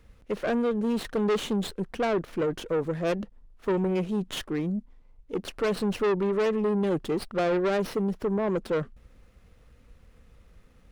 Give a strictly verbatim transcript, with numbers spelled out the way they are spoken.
If under these conditions a cloud floats overhead, forming a heat screen, its presence will be readily noticed by a rise in the thermometer.